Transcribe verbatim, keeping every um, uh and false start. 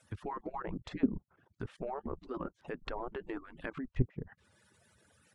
Before morning, too, the form of Lilith had dawned anew in every picture.